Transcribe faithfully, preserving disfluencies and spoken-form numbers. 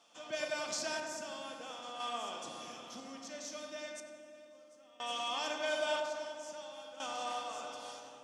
ببخشد سادات کوچه شده تار، ببخشد